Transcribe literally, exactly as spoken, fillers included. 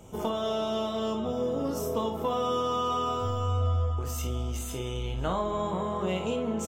मुस्तफा उसी से नौ